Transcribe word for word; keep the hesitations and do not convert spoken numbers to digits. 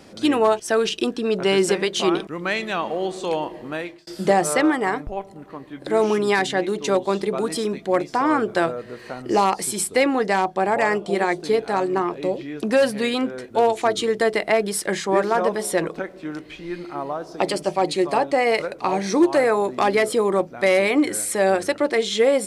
chinuă să își intimideze vecinii. De asemenea, România își aduce o contribuție importantă la sistemul de apărare antirachetă al NATO, găzduind o facilitate Aegis Ashore la Deveselu. Această facilitate ajută aliații europeni să se protejeze